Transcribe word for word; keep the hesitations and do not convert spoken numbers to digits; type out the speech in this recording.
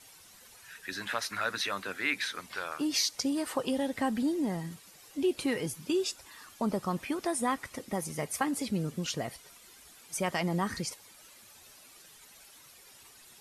Wir sind fast ein halbes Jahr unterwegs und da... Äh ich stehe vor Ihrer Kabine. Die Tür ist dicht und der Computer sagt, dass sie seit zwanzig Minuten schläft. Sie hat eine Nachricht.